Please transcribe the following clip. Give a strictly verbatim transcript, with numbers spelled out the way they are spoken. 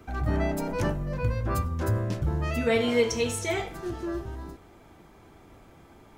You ready to taste it? Mm-hmm.